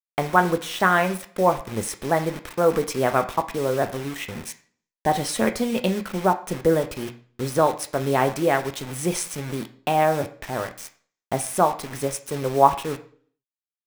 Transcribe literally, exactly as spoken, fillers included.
and one which shines forth in the splendid probity of our popular revolutions, that a certain incorruptibility results from the idea which exists in the air of Paris, as salt exists in the water